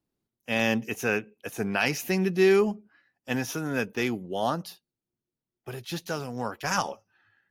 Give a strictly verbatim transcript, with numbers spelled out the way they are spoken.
And it's a it's a nice thing to do, and it's something that they want, but it just doesn't work out.